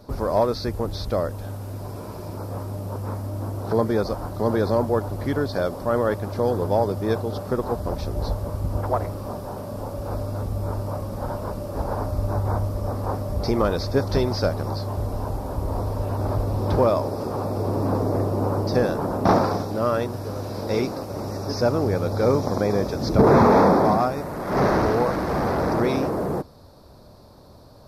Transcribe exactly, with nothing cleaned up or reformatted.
For auto sequence start. Columbia's, Columbia's onboard computers have primary control of all the vehicle's critical functions. twenty. T-minus fifteen seconds. twelve. ten. nine. eight. seven. We have a go for main engine start. five. four. three.